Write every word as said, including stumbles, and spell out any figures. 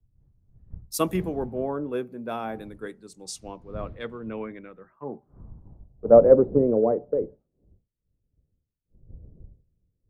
Some people were born, lived, and died in the Great Dismal Swamp without ever knowing another home, without ever seeing a white face.